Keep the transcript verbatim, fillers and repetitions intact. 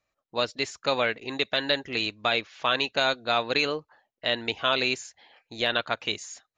was discovered independently by Fanica Gavril and Mihalis Yannakakis.